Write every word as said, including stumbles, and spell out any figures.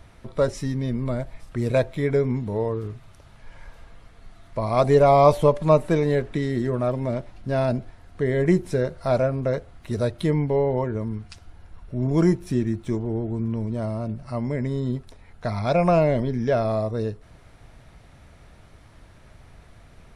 മുത്തശ്ശി നിന്ന് പിറക്കിടുമ്പോൾ പാതിരാ സ്വപ്നത്തിൽ ഞെട്ടിയുണർന്ന് ഞാൻ പേടിച്ച് അരണ്ട് കിതയ്ക്കുമ്പോഴും ഊറിച്ചിരിച്ചു പോകുന്നു ഞാൻ അമ്മിണി കാരണമില്ലാതെ.